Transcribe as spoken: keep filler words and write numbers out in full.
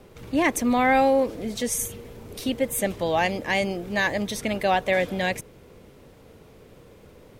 Yeah, tomorrow, just keep it simple. I'm I'm not. I'm just going to go out there with no expectations.